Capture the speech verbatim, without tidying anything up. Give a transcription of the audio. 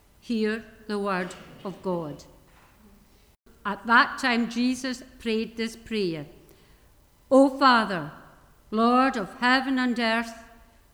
Hear the word of God. At that time Jesus prayed this prayer, O Father, Lord of heaven and earth,